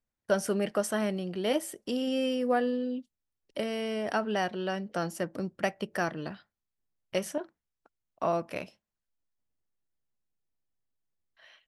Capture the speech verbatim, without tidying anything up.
consumir cosas en inglés y igual eh, hablarla, entonces, mm, practicarla. ¿Eso? Ok.